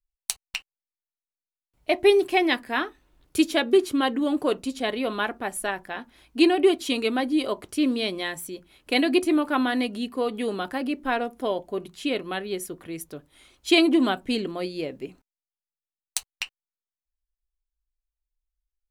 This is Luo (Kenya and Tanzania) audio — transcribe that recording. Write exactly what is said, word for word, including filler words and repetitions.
E piny Kenya ka, tich abich maduong' kod tich ariyo mar Pasaka gin odiochienge ma ji ok timie nyasi, kendo gitimo kamano e giko juma ka giparo tho kod chier mar Yesu Kristo, chieng' Jumapil moyiedhi.